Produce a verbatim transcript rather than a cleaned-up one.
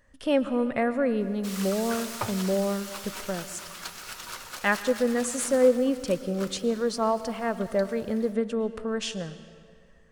He came home every evening more and more depressed. After the necessary leave-taking which he had resolved to have with every individual parishioner,